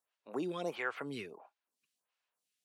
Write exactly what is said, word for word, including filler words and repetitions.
We want to hear from you.